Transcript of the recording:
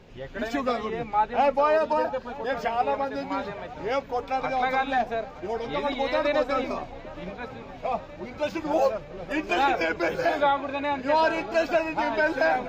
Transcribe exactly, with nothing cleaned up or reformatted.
చాలా మంది ఏం కొట్లాడదు ఇంట్రెస్ట్ ఇంట్రెస్ట్